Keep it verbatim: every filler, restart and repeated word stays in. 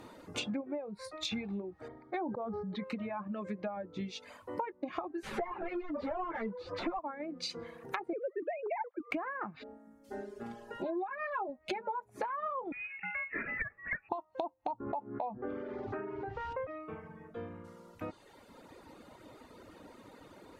Do meu estilo. Eu gosto de criar novidades. Pode observe o George. George. Assim. Uau, que emoção! Oh, oh, oh, oh, oh.